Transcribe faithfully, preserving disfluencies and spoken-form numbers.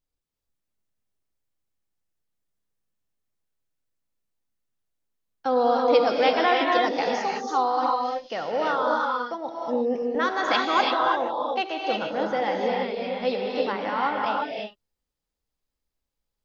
Ừ, thì thực ra cái đó chỉ là cảm xúc thôi, kiểu ờ, có một ừ, nó nó sẽ hết đúng không, cái cái trường hợp đó sẽ là như thế này nè, ví dụ như cái bài đó đang